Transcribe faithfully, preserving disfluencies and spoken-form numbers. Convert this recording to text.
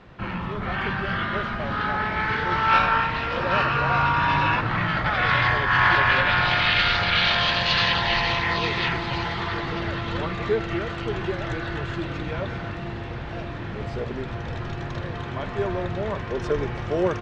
one fifty, that's pretty good for a C T S. one seventy. Might be a little more. one seventy-four.